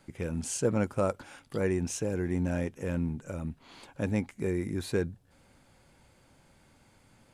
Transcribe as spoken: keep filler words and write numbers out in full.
Weekends, seven o'clock Friday and Saturday night. And um, I think uh, you said